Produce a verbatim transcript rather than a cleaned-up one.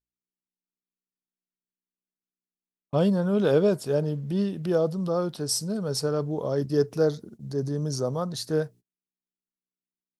Aynen öyle, evet. Yani bir bir adım daha ötesine, mesela bu aidiyetler dediğimiz zaman işte